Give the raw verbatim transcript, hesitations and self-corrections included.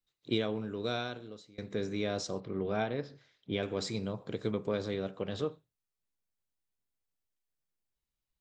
ir a un lugar, los siguientes días a otros lugares y algo así, ¿no? ¿Crees que me puedes ayudar con eso?